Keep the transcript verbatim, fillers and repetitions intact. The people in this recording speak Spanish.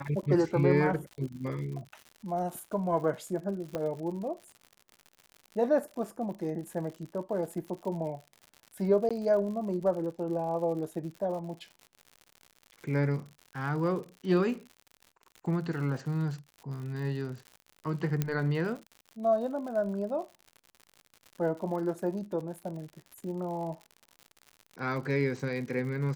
como que le tomé más, más como aversión a los vagabundos. Ya después como que se me quitó, pero así fue como, si yo veía uno me iba del otro lado, los evitaba mucho. Claro. Ah, wow. ¿Y hoy cómo te relacionas con ellos? ¿Aún te generan miedo? No, ya no me dan miedo, pero como los evito, honestamente. Si no... Ah, ok, o sea, entre menos